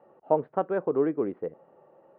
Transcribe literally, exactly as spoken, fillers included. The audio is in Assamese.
সংস্থাটোৱে সদৰি কৰিছে।